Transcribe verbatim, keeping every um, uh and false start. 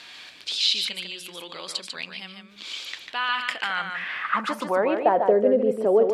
she's going to use the little girls to bring him back. Um, I'm just worried that they're going to be so